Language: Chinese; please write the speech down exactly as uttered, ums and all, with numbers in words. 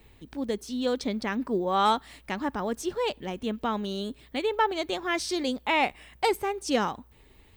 底部的绩优成长股哦，赶快把握机会，来电报名。来电报名的电话是零二二三九